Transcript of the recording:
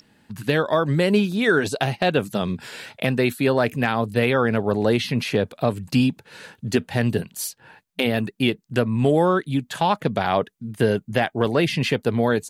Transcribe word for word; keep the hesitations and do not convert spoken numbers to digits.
There are many years ahead of them, and they feel like now they are in a relationship of deep dependence. And it the more you talk about the that relationship, the more it's